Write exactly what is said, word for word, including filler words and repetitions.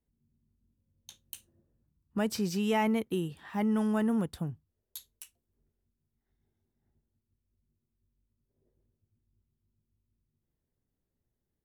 Maciji ya naɗe hannun wani mutum.